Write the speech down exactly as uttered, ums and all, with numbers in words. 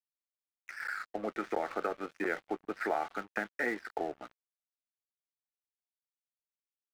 We moeten zorgen dat we zeer goed beslagen ten ijs komen.